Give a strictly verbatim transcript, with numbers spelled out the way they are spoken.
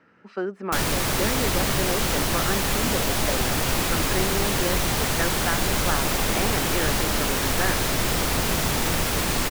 Foods Market. They're your destination for untreatable flavors, from premium goods to stir-stock and flowers, and irresistible desserts.